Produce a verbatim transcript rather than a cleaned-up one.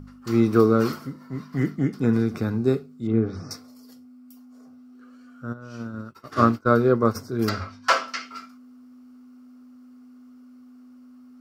videolar yüklenirken de yeriz. Ha, Antalya bastırıyor.